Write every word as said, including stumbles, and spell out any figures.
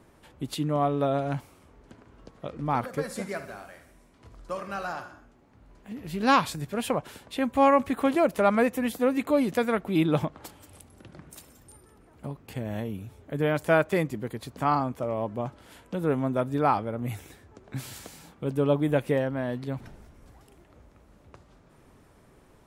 vicino al, al market. Dove pensi di andare? Torna là. Rilassati, però insomma, sei un po' rompicoglioni, te l'ha mai detto, te lo dico io, stai tranquillo. Ok, e dobbiamo stare attenti perché c'è tanta roba. Noi dovremmo andare di là, veramente. Vedo la guida che è meglio.